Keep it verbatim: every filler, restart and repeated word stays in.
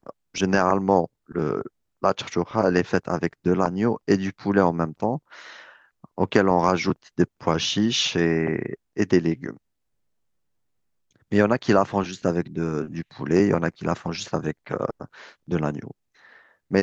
Généralement, le, la chouchoura, elle est faite avec de l'agneau et du poulet en même temps, auquel on rajoute des pois chiches et, et des légumes. Mais il y en a qui la font juste avec de- du poulet, il y en a qui la font juste avec euh, de l'agneau. Mais